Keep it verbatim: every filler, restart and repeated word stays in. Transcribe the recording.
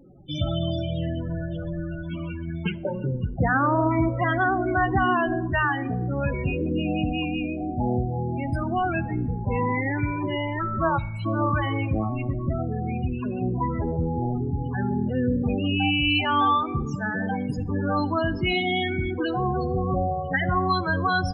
想看那家人在说起 In the world in the end of the rain And the neon signs the world was in blue And the woman was